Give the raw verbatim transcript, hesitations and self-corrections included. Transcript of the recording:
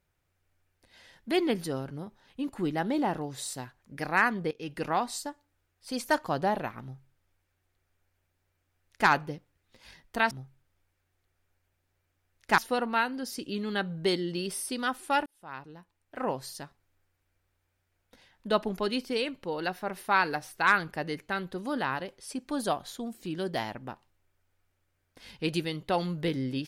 Venne il giorno in cui la mela rossa, grande e grossa, si staccò dal ramo. Cadde, trasformandosi in una bellissima farfalla rossa. Dopo un po' di tempo, la farfalla, stanca del tanto volare, si posò su un filo d'erba e diventò un bellissimo